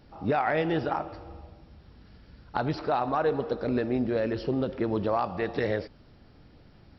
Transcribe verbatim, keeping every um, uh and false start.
या ऐन ज़ात। अब इसका हमारे मुतकल्लिमीन जो अहले सुन्नत के वो जवाब देते हैं